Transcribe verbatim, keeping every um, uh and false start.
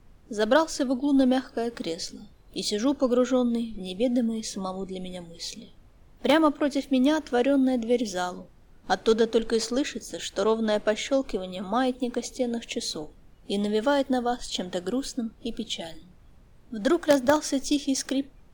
Забрался в углу на мягкое кресло и сижу погруженный в неведомые самому для меня мысли. Прямо против меня отворенная дверь в залу. Оттуда только и слышится, что ровное пощелкивание маятника стенных часов и навевает на вас чем-то грустным и печальным. Вдруг раздался тихий скрип